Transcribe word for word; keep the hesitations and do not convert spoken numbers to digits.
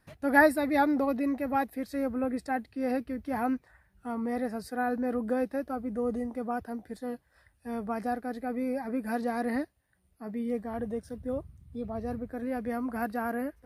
तो गाइस अभी हम दो दिन के बाद फिर से ये ब्लॉग स्टार्ट किए हैं, क्योंकि हम आ, मेरे ससुराल में रुक गए थे। तो अभी दो दिन के बाद हम फिर से बाज़ार करके अभी अभी घर जा रहे हैं। अभी ये गाड़ी देख सकते हो, ये बाज़ार भी कर लिया, अभी हम घर जा रहे हैं।